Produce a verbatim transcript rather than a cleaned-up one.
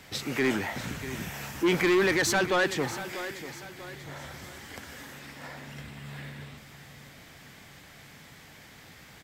Es increíble. Increíble qué salto ha hecho.